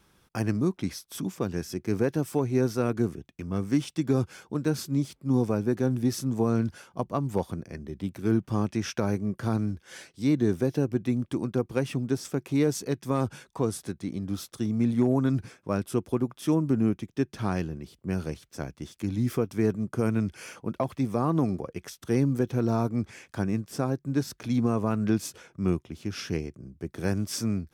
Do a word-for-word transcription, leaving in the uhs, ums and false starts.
Eine möglichst zuverlässige Wettervorhersage wird immer wichtiger, und das nicht nur, weil wir gern wissen wollen, ob am Wochenende die Grillparty steigen kann. Jede wetterbedingte Unterbrechung des Verkehrs etwa kostet die Industrie Millionen, weil zur Produktion benötigte Teile nicht mehr rechtzeitig geliefert werden können. Und auch die Warnung vor Extremwetterlagen kann in Zeiten des Klimawandels mögliche Schäden begrenzen.